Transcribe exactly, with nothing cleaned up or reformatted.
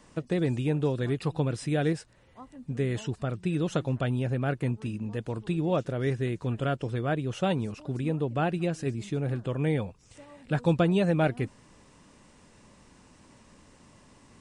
vendiendo derechos comerciales de sus partidos a compañías de marketing deportivo a través de contratos de varios años, cubriendo varias ediciones del torneo. Las compañías de marketing